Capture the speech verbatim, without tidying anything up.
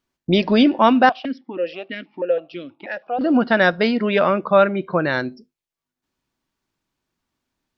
میگوییم آن بخش از پروژه در فلان جا که افراد متنوعی روی آن کار می‌کنند.